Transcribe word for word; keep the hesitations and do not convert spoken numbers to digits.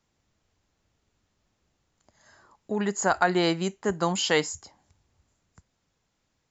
улица аллея витте дом шесть